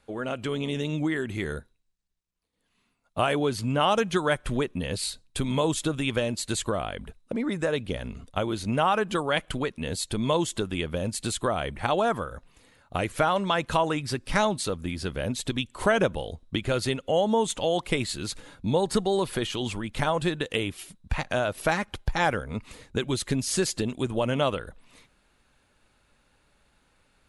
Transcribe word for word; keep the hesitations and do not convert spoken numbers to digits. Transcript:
We're not doing anything weird here. I was not a direct witness to most of the events described. Let me read that again. I was not a direct witness to most of the events described. However, I found my colleagues' accounts of these events to be credible because in almost all cases, multiple officials recounted a, f- a fact pattern that was consistent with one another.